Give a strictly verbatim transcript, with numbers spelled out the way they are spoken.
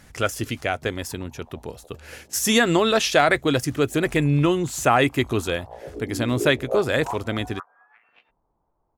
classificata e messa in un certo posto, sia non lasciare quella situazione che non sai che cos'è, perché se non sai che cos'è è fortemente